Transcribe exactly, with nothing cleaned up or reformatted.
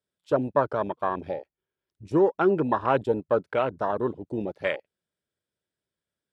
چمپا کا مقام ہے، جو انگ مہاجنپد کا دارالحکومت ہے۔